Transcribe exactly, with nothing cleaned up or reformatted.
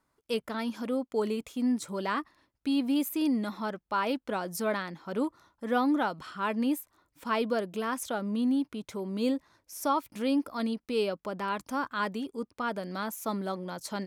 एकाइहरू पोलिथिन झोला, पिभिसी नहर पाइप र जडानहरू, रङ र भार्निस, फाइबरग्लास र मिनी पिठो मिल, सफ्ट ड्रिङ्क अनि पेय पदार्थ आदि उत्पादनमा संलग्न छन्।